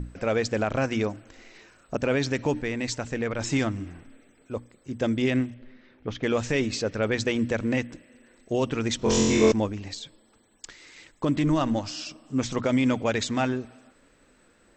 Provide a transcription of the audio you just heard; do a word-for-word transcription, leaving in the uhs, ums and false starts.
a través de la radio, a través de COPE en esta celebración, lo, y también los que lo hacéis a través de Internet u otros dispositivos móviles. Continuamos nuestro camino cuaresmal